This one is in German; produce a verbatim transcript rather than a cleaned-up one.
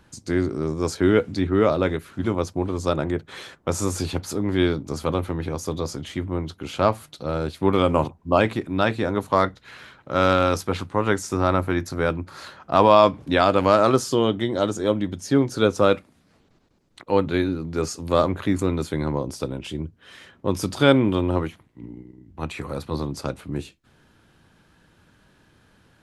die, das Höhe, die Höhe aller Gefühle, was Modedesign angeht. Was ist, ich habe es irgendwie, das war dann für mich auch so das Achievement geschafft. Äh, ich wurde dann noch Nike, Nike angefragt, äh, Special Projects Designer für die zu werden. Aber ja, da war alles so, ging alles eher um die Beziehung zu der Zeit. Und äh, das war am Kriseln, deswegen haben wir uns dann entschieden, uns zu trennen. Dann habe ich, hatte ich auch erstmal so eine Zeit für mich.